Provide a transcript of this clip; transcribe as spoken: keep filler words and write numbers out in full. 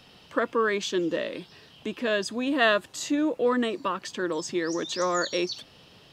preparation day, because we have two ornate box turtles here, which are a